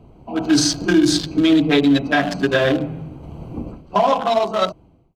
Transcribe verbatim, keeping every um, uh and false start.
which is who's communicating the text today. Paul calls us